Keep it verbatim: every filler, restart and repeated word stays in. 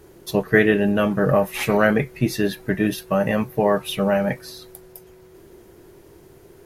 He also created a number of ceramic pieces produced by M four Ceramics.